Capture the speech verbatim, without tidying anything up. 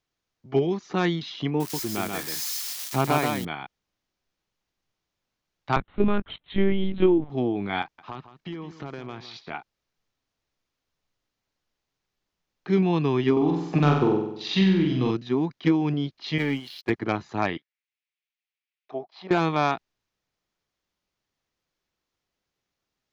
防災下妻です。ただいま、竜巻注意情報が発表されました。雲の様子など周囲の状況に注意してください。こちらは